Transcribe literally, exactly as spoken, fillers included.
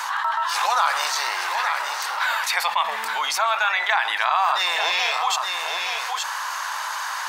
이건 아니지. 이건 아니지. 죄송합니다. 뭐 이상하다는 게 아니라 아니, 너무 꼬시, 너무 꼬시.